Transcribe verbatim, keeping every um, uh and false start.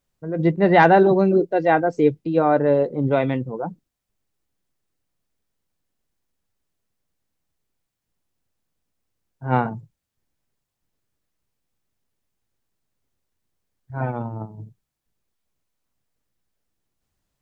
मतलब जितने ज्यादा लोग होंगे उतना ज्यादा सेफ्टी और एंजॉयमेंट होगा। हाँ हाँ